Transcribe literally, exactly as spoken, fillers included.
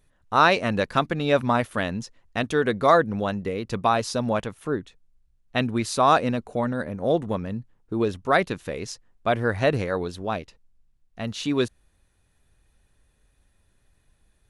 I and a company of my friends entered a garden one day to buy somewhat of fruit. And we saw in a corner an old woman who was bright of face, but her head hair was white. And she was